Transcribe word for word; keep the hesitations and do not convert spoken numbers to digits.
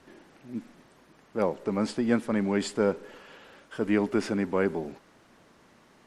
Wel, ten minste een van die mooiste gedeeltes in die Bybel.